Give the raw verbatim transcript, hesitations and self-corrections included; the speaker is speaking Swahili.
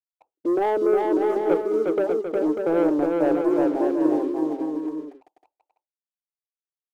nane